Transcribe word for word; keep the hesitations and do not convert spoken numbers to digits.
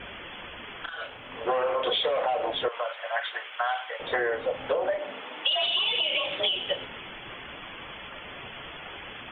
To show how these robots can actually map interiors of buildings.